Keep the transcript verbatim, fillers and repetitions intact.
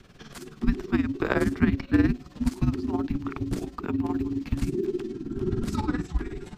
with my bad right leg, because I was not able to walk. I'm not even kidding.